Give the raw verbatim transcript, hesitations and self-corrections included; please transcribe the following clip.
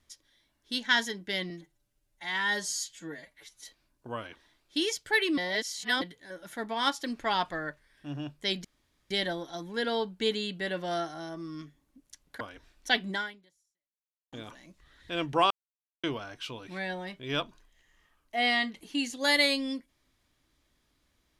he hasn't been as strict. Right. He's pretty missed. You know, for Boston proper, mm-hmm. they did a, a little bitty bit of a... Um, right. It's like nine to something. Yeah. And in Brian, too, actually. Really? Yep. And he's letting